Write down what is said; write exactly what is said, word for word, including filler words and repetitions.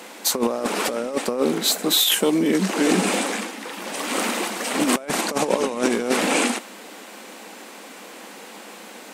so weiter. Ja, da ist das schon irgendwie ein leichter Horror hier.